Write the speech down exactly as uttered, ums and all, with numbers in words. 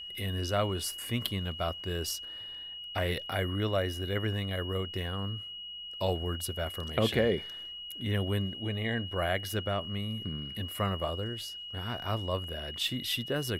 And as I was thinking about this, I I realized that everything I wrote down, all words of affirmation. Okay. You know, when, when Erin brags about me hmm. in front of others, I, I love that. She she does a